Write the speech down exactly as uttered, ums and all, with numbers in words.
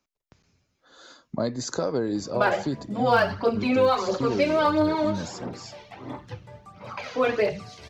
My discoveries are vale. fit. Buah, continuamos, continuamos. Qué fuerte.